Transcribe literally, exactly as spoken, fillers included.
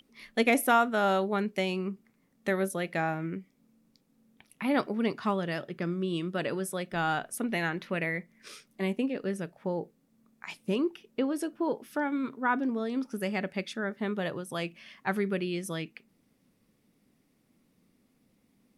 Like I saw the one thing, there was like, um, I don't, wouldn't call it a, like a meme, but it was like a, something on Twitter. And I think it was a quote. I think it was a quote from Robin Williams because they had a picture of him, but it was like, everybody is like,